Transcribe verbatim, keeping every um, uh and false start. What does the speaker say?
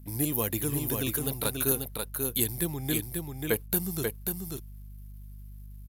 മുന്നിൽ വടികൾ നിൽക്കുന്ന truck truck എന്റെ മുന്നിൽ എന്റെ മുന്നിൽ പെട്ടെന്ന് പെട്ടെന്ന്